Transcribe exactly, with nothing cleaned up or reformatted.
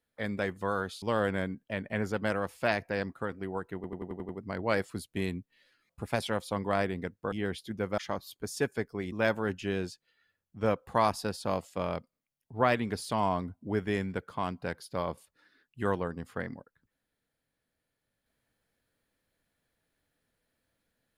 and diverse learn. And, and, and as a matter of fact, I am currently working with, with, with my wife, who's been professor of songwriting at Berklee years, to develop specifically leverages the process of uh, writing a song within the context of your learning framework.